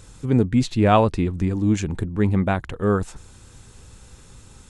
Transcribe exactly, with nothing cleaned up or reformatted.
Even the bestiality of the illusion could bring him back to Earth.